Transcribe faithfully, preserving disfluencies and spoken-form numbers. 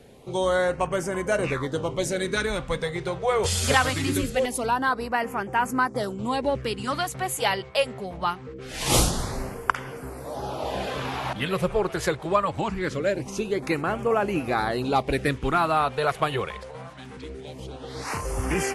Pongo el papel sanitario, te quito el papel sanitario, después te quito el huevo. Grave crisis venezolana aviva el fantasma de un nuevo periodo especial en Cuba. Y en los deportes, el cubano Jorge Soler sigue quemando la liga en la pretemporada de las mayores.